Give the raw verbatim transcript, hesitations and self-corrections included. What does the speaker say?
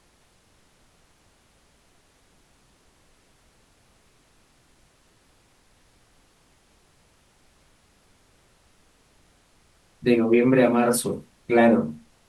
De noviembre a marzo, claro.